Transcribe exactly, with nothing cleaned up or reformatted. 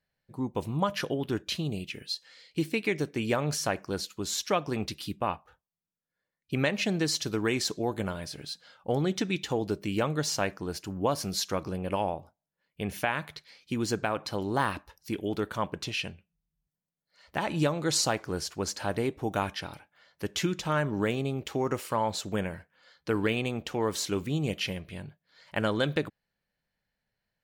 group of much older teenagers, he figured that the young cyclist was struggling to keep up. He mentioned this to the race organizers, only to be told that the younger cyclist wasn't struggling at all. In fact, he was about to lap the older competition. That younger cyclist was Tadej Pogačar, the two-time reigning Tour de France winner, the reigning Tour of Slovenia champion, an Olympic